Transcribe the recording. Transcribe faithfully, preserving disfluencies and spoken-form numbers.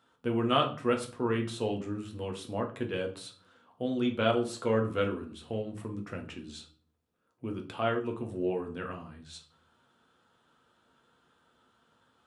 They were not dress parade soldiers nor smart cadets, only battle-scarred veterans home from the trenches, with a tired look of war in their eyes.